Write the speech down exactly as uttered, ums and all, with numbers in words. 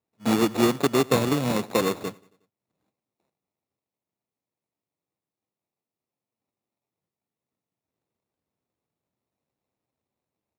जीवन के दो पहलू हैं इस तरह से।